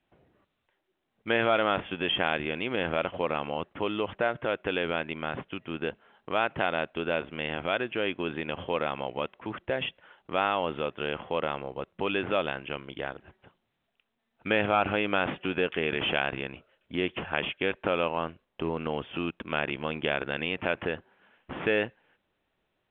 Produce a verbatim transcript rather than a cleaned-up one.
محور مسدود شریانی، محور خرما، تلختر تا اطلاع بعدی مسدود بوده و تردد از محور جایگزین خرم‌آباد کوهدشت و آزادراه خرم‌آباد پلزال انجام می‌گردد. محورهای مسدود غیر شریانی: یک هشگرد طالقان، دو نوسود مریوان گردنه تته، سه